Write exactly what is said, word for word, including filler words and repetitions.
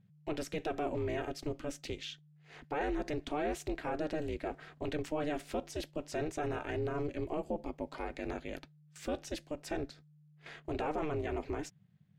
Und es geht dabei um mehr als nur Prestige. Bayern hat den teuersten Kader der Liga und im Vorjahr vierzig Prozent seiner Einnahmen im Europapokal generiert. vierzig Prozent. Und da war man ja noch Meister.